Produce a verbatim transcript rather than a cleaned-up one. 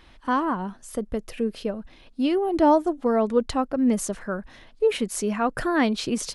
"Ah," said Petruchio, "you and all the world would talk amiss of her. You should see how kind she is to